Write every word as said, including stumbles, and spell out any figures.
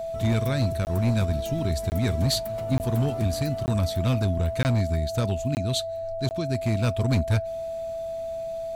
Tierra en Carolina del Sur este viernes, informó el Centro Nacional de Huracanes de Estados Unidos, después de que la tormenta